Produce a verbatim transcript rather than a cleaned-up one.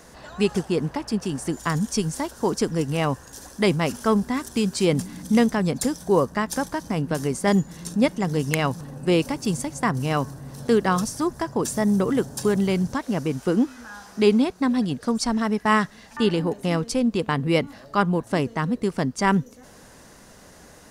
Việc thực hiện các chương trình dự án chính sách hỗ trợ người nghèo, đẩy mạnh công tác tuyên truyền, nâng cao nhận thức của các cấp các ngành và người dân, nhất là người nghèo, về các chính sách giảm nghèo, từ đó giúp các hộ dân nỗ lực vươn lên thoát nghèo bền vững. Đến hết năm hai nghìn không trăm hai mươi ba, tỷ lệ hộ nghèo trên địa bàn huyện còn một phẩy tám mươi tư phần trăm.